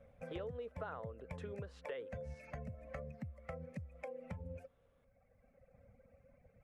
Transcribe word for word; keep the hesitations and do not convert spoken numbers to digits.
He only found two mistakes.